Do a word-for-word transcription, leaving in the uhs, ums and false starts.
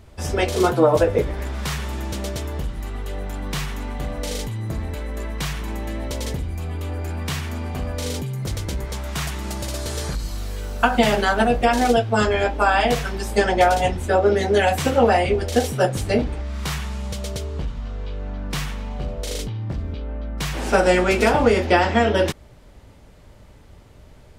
Just make them look a little bit bigger. Okay, now that I've got her lip liner applied, I'm just going to go ahead and fill them in the rest of the way with this lipstick. So there we go, we've got her lip